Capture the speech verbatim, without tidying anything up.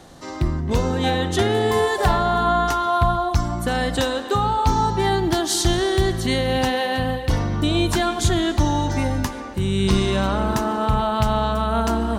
我也知道，在这多变的世界，你将是不变的啊。